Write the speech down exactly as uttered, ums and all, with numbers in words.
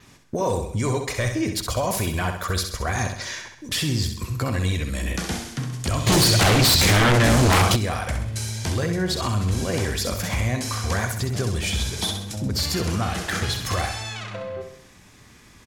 Whoa, you okay? It's Coffee, not Chris Pratt. She's gonna need a minute. Dunkin's Iced Caramel Macchiato. Layers on layers of handcrafted deliciousness, but still not Chris Pratt.